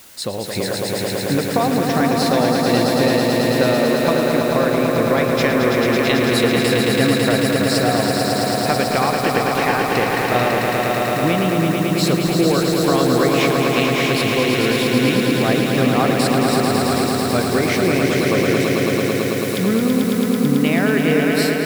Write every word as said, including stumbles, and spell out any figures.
solve here. And the problem we're trying to solve is that the Republican Party, the right generally, and the Democrats themselves have adopted a tactic of winning support from racially anxious voters, maybe white, but not exclusively white, but racially anxious voters, through narratives